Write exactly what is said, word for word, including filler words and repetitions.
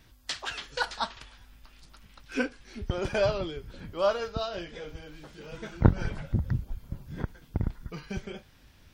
Vad är det? Vad är det där?